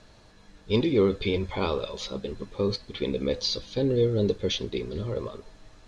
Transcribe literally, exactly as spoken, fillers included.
Indo-European parallels have been proposed between the myths of Fenrir and the Persian demon Ahriman.